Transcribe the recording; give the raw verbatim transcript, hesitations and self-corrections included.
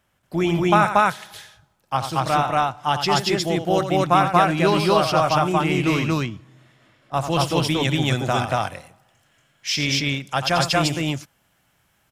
cu impact asupra acestui popor din partea lui Iosua și a familiei lui a fost o binecuvântare. Și această